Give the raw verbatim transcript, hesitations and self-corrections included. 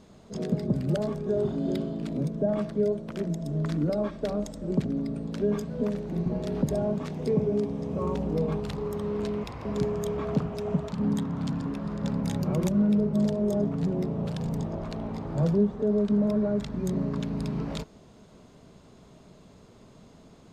Lost our sleep, without your feeling, lost our sleep, drifting without spirit stronger. I wanna look more like you, I wish there was more like you.